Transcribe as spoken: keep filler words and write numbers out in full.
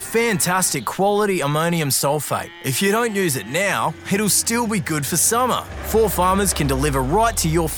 Fantastic quality ammonium sulfate. If you don't use it now, it'll still be good for summer. four Farmers can deliver right to your